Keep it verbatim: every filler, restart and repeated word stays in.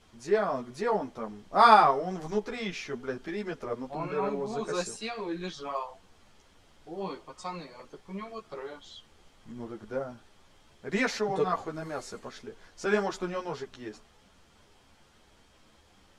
Где он? Где он там? А, он внутри еще, блядь, периметра. Но он на углу засел и лежал. Ой, пацаны, а так у него трэш. Ну так да. Режь его так... нахуй на мясо пошли. Смотри, может у него ножик есть.